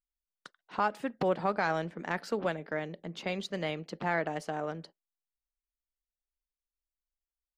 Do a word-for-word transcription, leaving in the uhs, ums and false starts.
Hartford bought Hog Island from Axel Wenner-Gren and changed the name to Paradise Island.